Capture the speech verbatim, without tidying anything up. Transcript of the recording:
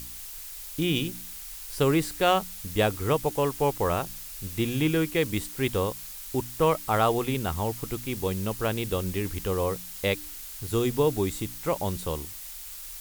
ই সৰিস্কা ব্যাঘ্ৰ প্ৰকল্পৰ পৰা দিল্লীলৈকে বিস্তৃত উত্তৰ আৰাৱলী নাহৰফুটুকী বন্যপ্ৰাণী দণ্ডিৰ ভিতৰৰ এক জৈৱ বৈচিত্ৰ্য অঞ্চল।